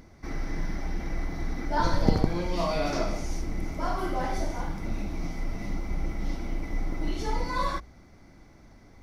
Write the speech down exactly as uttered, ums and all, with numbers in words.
Bakit? Bubul mo na kaya na. Bubble ba? Isa pa? Bilisan mo na!